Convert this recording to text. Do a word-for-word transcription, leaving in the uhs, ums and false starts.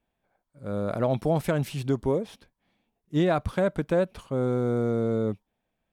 Euh, alors, on pourra en faire une fiche de poste. Et après, peut-être, euh,